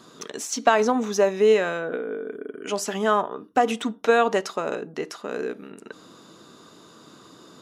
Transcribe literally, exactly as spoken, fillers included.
si par exemple vous avez, euh, j'en sais rien, pas du tout peur d'être, d'être, euh,